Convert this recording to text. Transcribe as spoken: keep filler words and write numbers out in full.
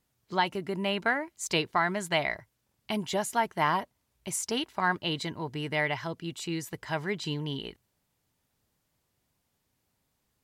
Like a good neighbor, State Farm is there. And just like that, a State Farm agent will be there to help you choose the coverage you need.